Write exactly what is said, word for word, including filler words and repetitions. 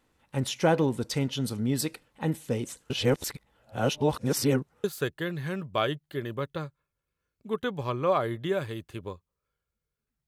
and straddle the tensions of music and faith. Second hand bike किଣିବାଟା ଗୋଟେ ଭଲ idea ହେଇଥିବ,